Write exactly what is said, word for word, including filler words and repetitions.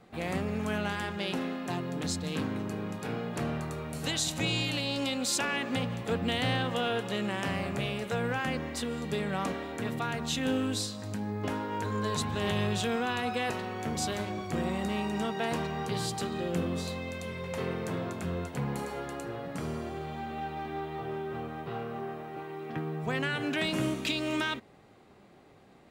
Again will I make that mistake. This feeling inside me could never deny me the right to be wrong if I choose. And this pleasure I get from, say, winning a bet is to lose. When I'm drinking my